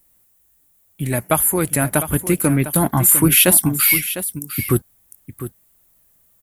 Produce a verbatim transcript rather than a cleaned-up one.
Il a parfois été interprété comme étant un fouet chasse-mouches.